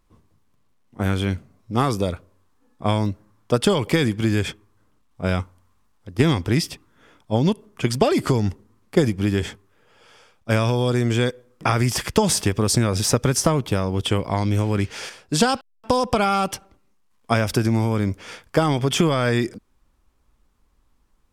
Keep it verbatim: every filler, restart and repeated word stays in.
A ja že, nazdar. A on, tá čo, kedy prídeš? A ja, a kde mám prísť? A on, no, čak s balíkom. Kedy prídeš? A ja hovorím, že, a vy kto ste, prosím vás, sa predstavte, alebo čo? A on mi hovorí, žab Poprad. A ja vtedy mu hovorím, kámo, počúvaj,